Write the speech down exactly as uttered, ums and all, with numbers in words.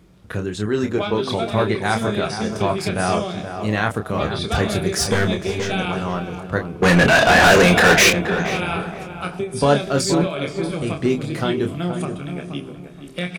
Because there's a really good book called Target Africa that talks about, in Africa, the types of experimentation that went on with pregnant women. I, I highly encourage. But assume a big kind of...